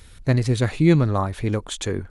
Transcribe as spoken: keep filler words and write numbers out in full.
then it is a human life he looks to.